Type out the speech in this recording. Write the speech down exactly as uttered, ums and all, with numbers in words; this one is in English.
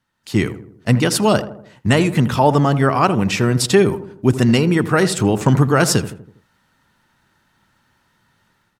Q. And guess what? Now you can call them on your auto insurance too with the Name Your Price tool from Progressive.